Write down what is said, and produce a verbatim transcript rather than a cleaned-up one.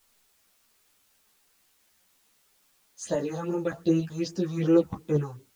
శరీరమును బట్టి క్రీస్తు వీరిలో పుట్టెను.